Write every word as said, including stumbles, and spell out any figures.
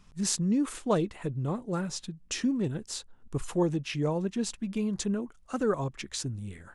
This new flight had not lasted two minutes before the geologist began to note other objects in the air.